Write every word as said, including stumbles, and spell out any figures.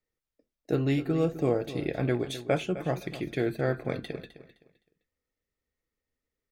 The legal authority under which special prosecutors are appointed.